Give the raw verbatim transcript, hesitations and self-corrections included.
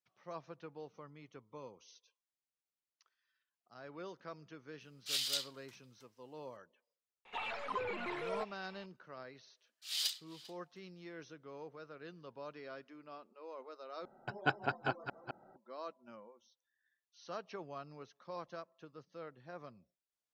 profitable for me to boast. I will come to visions and revelations of the Lord. I know a man in Christ who fourteen years ago, whether in the body I do not know, or whether out, God knows, such a one was caught up to the third heaven.